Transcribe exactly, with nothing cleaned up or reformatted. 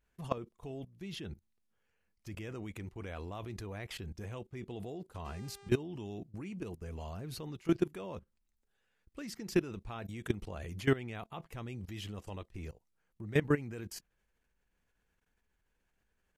hope called Vision. Together we can put our love into action to help people of all kinds build or rebuild their lives on the truth of God. Please consider the part you can play during our upcoming Vision-a-thon appeal, remembering that it's